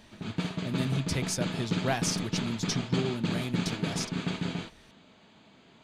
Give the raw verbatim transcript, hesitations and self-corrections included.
And then he takes up his rest, which means to rule and reign and to rest.